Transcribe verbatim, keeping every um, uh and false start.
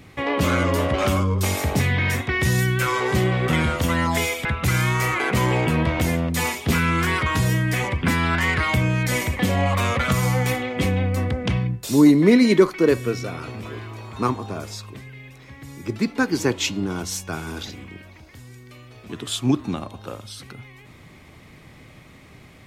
Můj milý doktore Plzáku, mám otázku. Kdy pak začíná stáří? Je to smutná otázka.